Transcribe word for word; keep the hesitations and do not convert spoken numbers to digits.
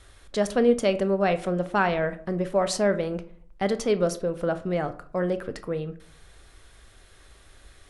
Just when you take them away from the fire and before serving, add a tablespoonful of milk or liquid cream.